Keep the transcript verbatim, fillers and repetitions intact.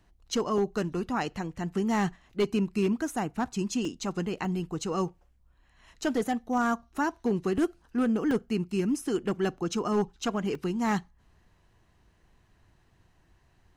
Châu Âu cần đối thoại thẳng thắn với Nga để tìm kiếm các giải pháp chính trị cho vấn đề an ninh của châu Âu. Trong thời gian qua, Pháp cùng với Đức luôn nỗ lực tìm kiếm sự độc lập của châu Âu trong quan hệ với Nga.